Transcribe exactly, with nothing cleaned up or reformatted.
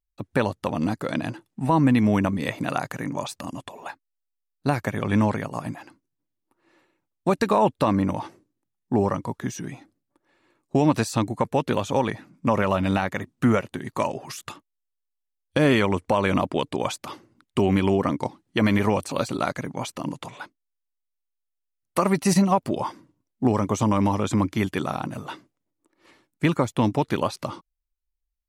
pelottavan näköinen, vaan meni muina miehinä lääkärin vastaanotolle. Lääkäri oli norjalainen. Voitteko auttaa minua? Luuranko kysyi. Huomatessaan, kuka potilas oli, norjalainen lääkäri pyörtyi kauhusta. Ei ollut paljon apua tuosta, tuumi Luuranko ja meni ruotsalaisen lääkärin vastaanotolle. Tarvitsisin apua, Luuranko sanoi mahdollisimman kiltillä äänellä. Vilkaistuaan potilasta